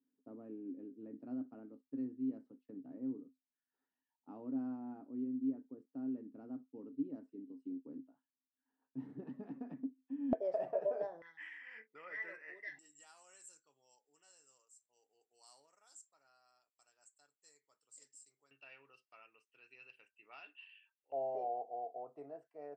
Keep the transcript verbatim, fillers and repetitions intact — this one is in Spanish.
Estaba el el la entrada para los tres días, ochenta euros. Ahora, hoy en día cuesta la entrada por día ciento cincuenta. Es como una No, una entonces, eh, locura. y ya ahora eso es como una de dos, o o o ahorras para para gastarte cuatrocientos cincuenta euros para los tres días de festival, o Sí. o o tienes que